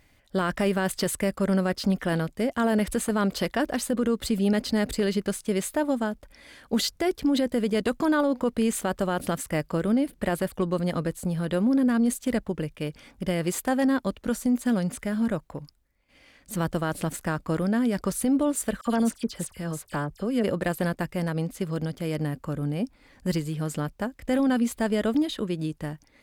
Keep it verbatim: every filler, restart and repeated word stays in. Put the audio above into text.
Lákají vás české korunovační klenoty, ale nechce se vám čekat, až se budou při výjimečné příležitosti vystavovat? Už teď můžete vidět dokonalou kopii svatováclavské koruny v Praze v klubovně Obecního domu na náměstí Republiky, kde je vystavena od prosince loňského roku. Svatováclavská koruna jako symbol svrchovanosti českého státu je vyobrazena také na minci v hodnotě jedné koruny z ryzího zlata, kterou na výstavě rovněž uvidíte.